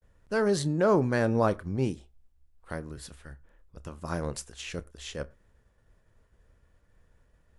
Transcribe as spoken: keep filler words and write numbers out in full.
"There is no man like me," cried Lucifer, with a violence that shook the ship.